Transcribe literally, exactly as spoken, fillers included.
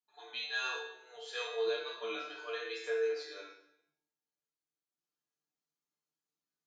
Combina un museo moderno con las mejores vistas de la ciudad.